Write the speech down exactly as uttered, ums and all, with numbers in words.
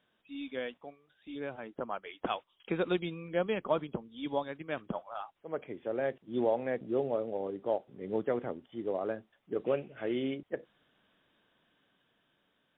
嘅公司咧係皺埋眉頭。其實裏邊有咩改變同以往有啲咩唔同啊？咁啊，其實咧以往咧，如果我喺外國嚟澳洲投資嘅話咧，若果喺一